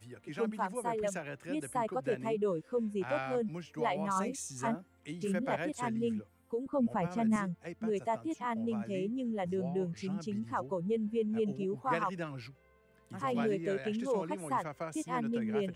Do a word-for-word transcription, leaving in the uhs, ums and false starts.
Phương Phạm sai lầm, biết sai có thể thay đổi không gì tốt hơn. Lại nói, hắn chính là Thiết An Ninh, cũng không phải cha nàng. Người ta Thiết An Ninh thế nhưng là đường đường chính chính khảo cổ nhân viên nghiên cứu khoa học. Hai người tới Kính Hồ khách sạn, Thiết An Ninh liền